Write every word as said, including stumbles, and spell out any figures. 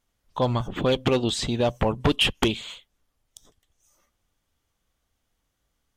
Fue producida por Butch Vig.